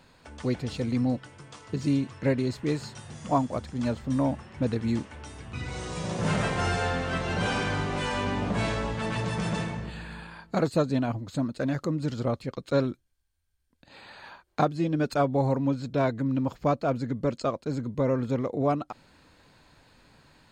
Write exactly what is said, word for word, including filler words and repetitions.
ወይ ተሸሊሙ እዚ ሬዲዮ ስፔስ ቋንቋ ትግርኛ ዝፍኖ መደብ እዩ አርሳ ዜናኩም ክሰምጸንያኩም ዝርዝራቱ ይቅጽል ኣብዚ ንመጻቦ ሆርሙዝ ዳግም ንምኽፋት ኣብ ዝግበር ጸቕጢ ዝግበረሉ ዘሎ እዋን